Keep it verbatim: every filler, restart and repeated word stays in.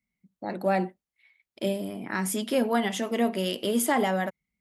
Tal cual. Eh, así que bueno, yo creo que esa, la verdad.